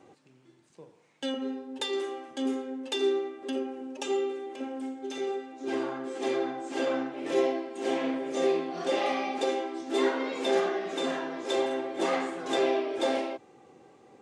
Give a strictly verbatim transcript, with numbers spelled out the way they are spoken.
four.